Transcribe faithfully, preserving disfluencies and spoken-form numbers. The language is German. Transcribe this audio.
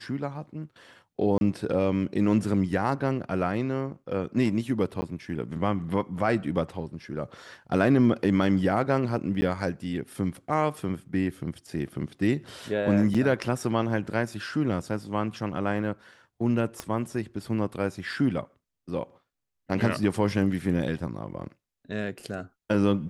Schüler hatten. Und ähm, in unserem Jahrgang alleine, äh, nee, nicht über tausend Schüler, wir waren we- weit über tausend Schüler. Alleine in, in meinem Jahrgang hatten wir halt die fünf a, fünf b, fünf c, fünf d. Ja, Und ja, in jeder klar. Klasse waren halt dreißig Schüler. Das heißt, es waren schon alleine hundertzwanzig bis hundertdreißig Schüler. So, dann kannst du Ja. dir vorstellen, wie viele Eltern da waren. Ja, klar. Also